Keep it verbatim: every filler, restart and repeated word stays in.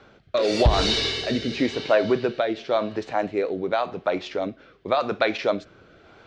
one, and you can choose to play with the bass drum, this hand here, or without the bass drum. Without the bass drums,